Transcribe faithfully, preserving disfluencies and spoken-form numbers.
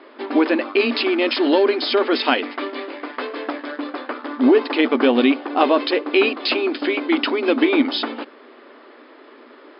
with an eighteen inch loading surface height. Width capability of up to eighteen feet between the beams.